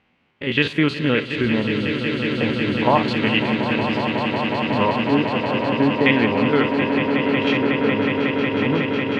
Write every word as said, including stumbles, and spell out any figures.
It just feels to me like too many things cost. But you can I wonder if